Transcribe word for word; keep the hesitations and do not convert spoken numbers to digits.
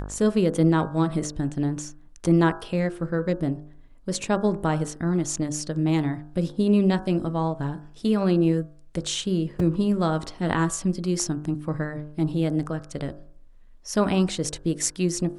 Sylvia did not want his penitence, did not care for her ribbon, was troubled by his earnestness of manner, but he knew nothing of all that. He only knew that she, whom he loved, had asked him to do something for her, and he had neglected it. So anxious to be excused in